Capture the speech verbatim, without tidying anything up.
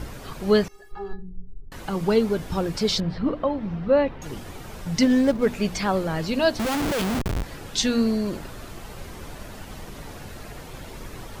with um, uh, wayward politicians who overtly, deliberately tell lies. You know, it's one thing to